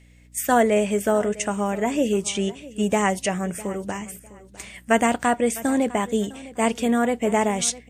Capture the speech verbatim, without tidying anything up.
سال هزار و چهارده هجری دیده از جهان فرو بست و در قبرستان بقیع در کنار پدرش